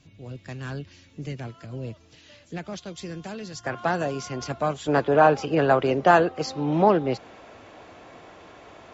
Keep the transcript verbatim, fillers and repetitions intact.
o el canal de Dalcahué. La costa occidental és escarpada i sense ports naturals i en l'oriental és molt més